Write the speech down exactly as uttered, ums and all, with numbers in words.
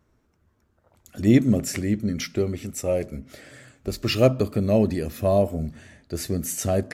Leben als Leben in stürmischen Zeiten. Das beschreibt doch genau die Erfahrung, dass wir uns Zeit